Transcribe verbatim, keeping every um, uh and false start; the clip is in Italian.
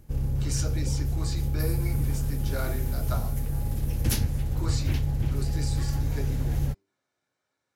che sapesse così bene festeggiare il Natale. Così lo stesso si dica di noi.